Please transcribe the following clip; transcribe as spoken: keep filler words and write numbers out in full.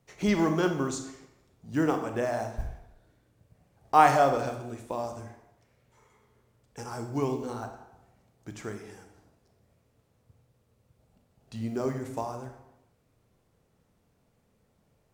He remembers, you're not my dad. I have a heavenly Father, and I will not betray him. Do you know your Father?